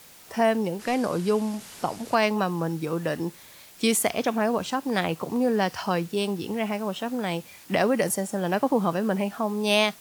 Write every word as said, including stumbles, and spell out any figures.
thêm những cái nội dung tổng quan mà mình dự định chia sẻ trong hai cái workshop này, cũng như là thời gian diễn ra hai cái workshop này để quyết định xem xem là nó có phù hợp với mình hay không nha.